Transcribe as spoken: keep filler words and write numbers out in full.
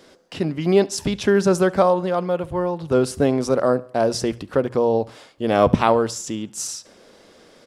convenience features, as they're called in the automotive world, those things that aren't as safety critical, you know, power seats,